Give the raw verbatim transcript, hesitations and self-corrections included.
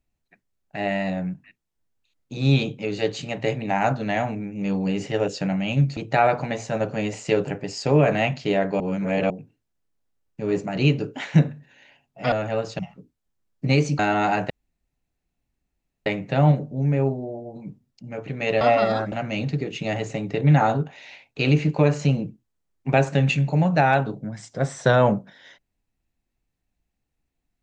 E eu já tinha terminado, né, o meu ex-relacionamento e tava começando a conhecer outra pessoa, né, que agora não era o meu ex-marido. É, relacionamento. Nesse ah, até então, o meu, o meu primeiro eh, Aham. relacionamento que eu tinha recém terminado, ele ficou assim bastante incomodado com a situação.